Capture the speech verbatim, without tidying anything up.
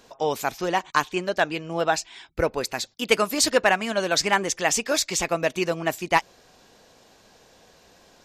o zarzuela, haciendo también nuevas propuestas. Y te confieso que para mí uno de los grandes clásicos, que se ha convertido en una cita